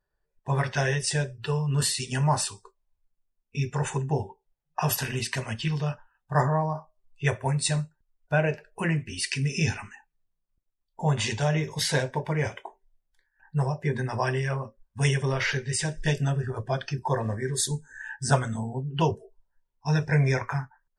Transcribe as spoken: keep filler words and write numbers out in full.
повертається до носіння масок. І про футбол. Австралійська Матілда програла японцям перед Олімпійськими іграми. Отже, далі усе по порядку. Нова Південна Валія виявила шістдесят п'ять нових випадків коронавірусу за минулу добу. Але прем'єрка